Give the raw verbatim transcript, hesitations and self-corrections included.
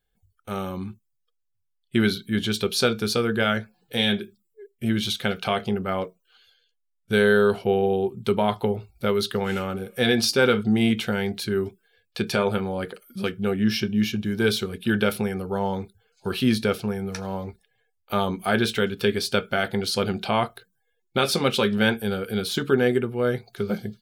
Um, he was he was just upset at this other guy, and he was just kind of talking about their whole debacle that was going on. And instead of me trying to to tell him like like no, you should you should do this, or like you're definitely in the wrong, or he's definitely in the wrong, um, I just tried to take a step back and just let him talk. Not so much like vent in a in a super negative way, because I think